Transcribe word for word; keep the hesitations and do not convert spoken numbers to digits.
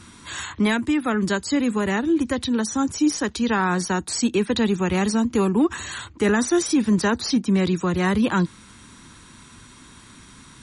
Ny ampy valonjato sy arivo ariary ny litatry ny lasantsy satria raha zato sy efatra arivo ariary zany teo aloha dia lasa sivinjato sy dimy arivo ariary